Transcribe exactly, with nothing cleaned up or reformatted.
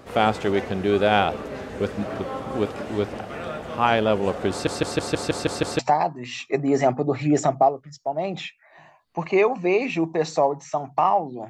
faster we can do that with with with high level of precision. Estados, eu dei exemplo do Rio e São Paulo principalmente, porque eu vejo o pessoal de São Paulo